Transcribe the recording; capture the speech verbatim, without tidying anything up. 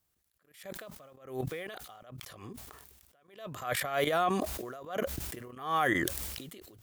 कृषकपर्वरूपेण आरब्धं तमिळभाषायाम् उळवर् तिरुनाळ् इति उच्यते।